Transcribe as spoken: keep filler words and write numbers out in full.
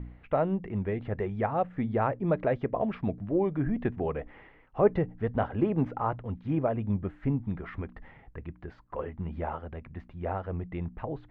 stand, in welcher der Jahr für Jahr immer gleiche Baumschmuck wohl gehütet wurde. Heute wird nach Lebensart und jeweiligem Befinden geschmückt. Da gibt es goldene Jahre, da gibt es die Jahre mit den Paus